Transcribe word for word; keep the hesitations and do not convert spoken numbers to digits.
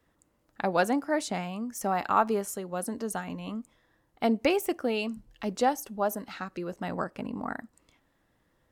I wasn't crocheting, so I obviously wasn't designing, and basically, I just wasn't happy with my work anymore.